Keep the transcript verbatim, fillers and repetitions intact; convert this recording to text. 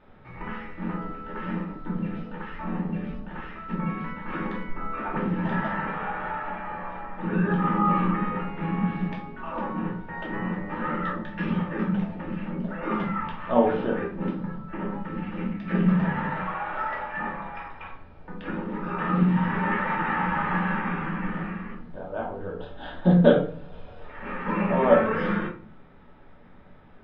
Oh shit. Now that would hurt. Alright.